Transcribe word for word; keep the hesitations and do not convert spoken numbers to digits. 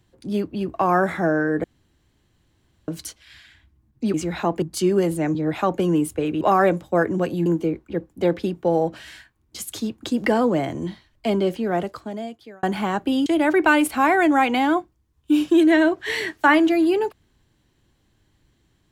You you are heard. You're helping doism. You're helping these babies. You are important. What you they're, you're, they're people. Just keep keep going. And if you're at a clinic, you're unhappy. Shit, everybody's hiring right now. You know, find your unicorn.